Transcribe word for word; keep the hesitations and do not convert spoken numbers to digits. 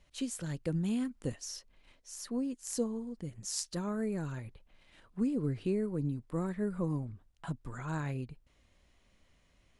She's like Amanthus, sweet-souled and starry-eyed. We were here when you brought her home, a bride.